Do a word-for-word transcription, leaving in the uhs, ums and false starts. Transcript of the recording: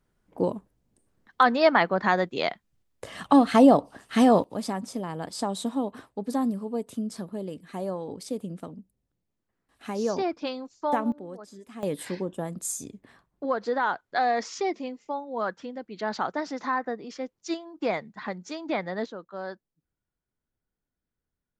过。哦，你也买过他的碟。哦，还有还有，我想起来了，小时候我不知道你会不会听陈慧琳，还有谢霆锋，还有谢霆张锋，我柏芝，他也出过专辑。我知道，呃，谢霆锋我听的比较少，但是他的一些经典、很经典的那首歌